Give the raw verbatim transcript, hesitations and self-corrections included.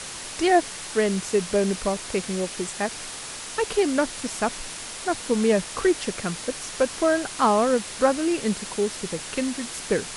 "Dear friend," said Bonaparte, taking off his hat, "I came not to sup, not for mere creature comforts, but for an hour of brotherly intercourse with a kindred spirit."